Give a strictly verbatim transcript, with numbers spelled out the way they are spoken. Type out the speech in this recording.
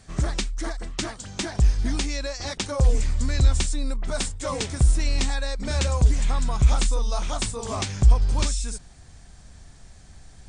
crack, crack, crack, crack. You hear the echo, man, I seen the best go. Cause seeing how that meadow, I'm a hustler, hustler. Her push is